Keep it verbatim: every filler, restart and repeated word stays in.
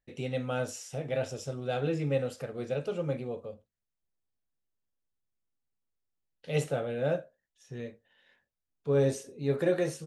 tiene más grasas saludables y menos carbohidratos, ¿o me equivoco? Esta, ¿verdad? Sí. Pues yo creo que es